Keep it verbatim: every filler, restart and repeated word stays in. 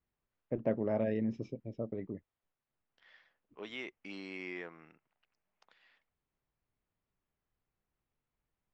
espectacular ahí en esa, esa película. Oye, y mm,